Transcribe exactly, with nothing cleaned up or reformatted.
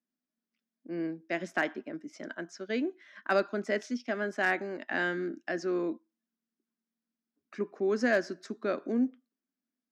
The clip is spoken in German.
Peristaltik ein bisschen anzuregen. Aber grundsätzlich kann man sagen, ähm, also Glucose, also Zucker und